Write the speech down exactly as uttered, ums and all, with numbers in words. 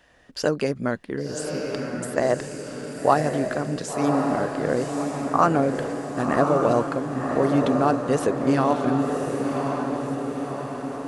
So gave Mercury a seat and said, "Why have you come to see me, Mercury? Honored and ever welcome, for you do not visit me often."